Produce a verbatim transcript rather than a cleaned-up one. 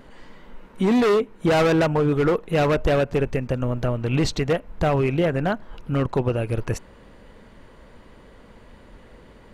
ಇಲ್ಲಿ ಯಾವೆಲ್ಲ ಮೂವಿಗಳು ಯಾವತ್ತು ಯಾವತ್ತಿರುತ್ತೆ ಅಂತ ಅನ್ನುವಂಥ ಒಂದು ಲಿಸ್ಟ್ ಇದೆ. ತಾವು ಇಲ್ಲಿ ಅದನ್ನು ನೋಡ್ಕೋಬೋದಾಗಿರುತ್ತೆ.